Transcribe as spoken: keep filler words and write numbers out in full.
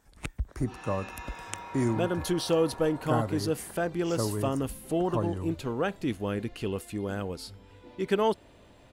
Madame Tussauds Bangkok is a fabulous, fun, affordable, interactive way to kill a few hours. You can also